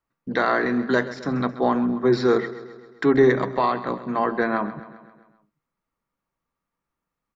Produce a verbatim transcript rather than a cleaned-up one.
died in Blaxton-upon-Weser, today a part of Nordenham.